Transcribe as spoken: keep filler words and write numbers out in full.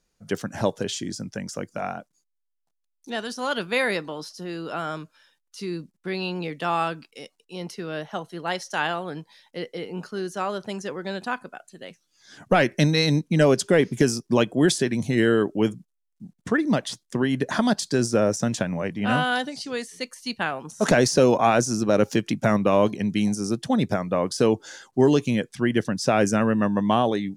different health issues and things like that. Yeah, there's a lot of variables to um, to bringing your dog into a healthy lifestyle, and it, it includes all the things that we're going to talk about today. Right, and and you know it's great because like we're sitting here with pretty much three. How much does uh, Sunshine weigh? Do you know? Uh, I think she weighs sixty pounds. Okay, so Oz is about a fifty pound dog, and Beans is a twenty pound dog. So we're looking at three different sizes. I remember Molly